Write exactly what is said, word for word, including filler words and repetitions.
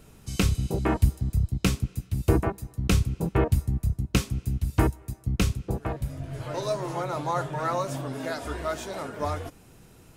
Hello everyone, I'm Mark Morales from Cat Percussion. I'm product